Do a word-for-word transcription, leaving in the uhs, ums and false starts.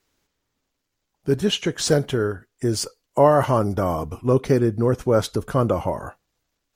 The district centre is Arghandab, located northwest of Kandahar.